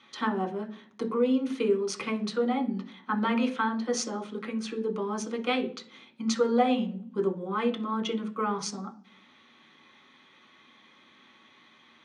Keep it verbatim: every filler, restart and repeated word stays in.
However, the green fields came to an end, and Maggie found herself looking through the bars of a gate into a lane with a wide margin of grass on it.